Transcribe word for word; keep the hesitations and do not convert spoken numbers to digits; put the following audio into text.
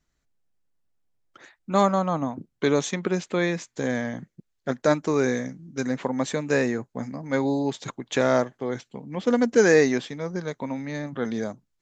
No, no, no, no, pero siempre estoy este, al tanto de, de la información de ellos, pues, ¿no? Me gusta escuchar todo esto, no solamente de ellos, sino de la economía en realidad.